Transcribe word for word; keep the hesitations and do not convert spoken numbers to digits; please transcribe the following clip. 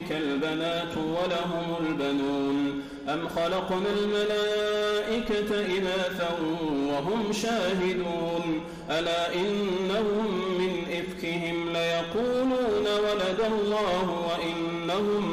البنات ولهم البنون أم خلقنا الملائكة إناثا وهم شاهدون ألا إنهم من إفكهم ليقولون ولد الله وإنهم